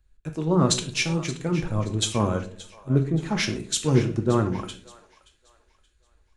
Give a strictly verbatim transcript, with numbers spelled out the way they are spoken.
At the last, a charge of gunpowder was fired, and with concussion exploded the dynamite.